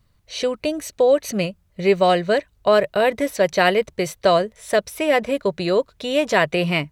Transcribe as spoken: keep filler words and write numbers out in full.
Shooting sports में, revolver और अर्ध स्वचालित पिस्तौल सबसे अधिक उपयोग किए जाते हैं।